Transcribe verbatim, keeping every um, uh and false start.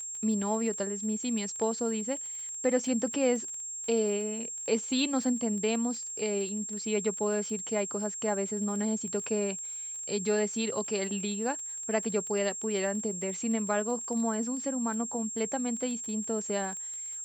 mi novio, tal vez mi, sí, mi esposo dice, pero siento que es, eh, es sí, nos entendemos, eh, inclusive yo puedo decir que hay cosas que a veces no necesito que eh, yo decir o que él diga para que yo pudiera, pudiera entender. Sin embargo, como es un ser humano completamente distinto, o sea,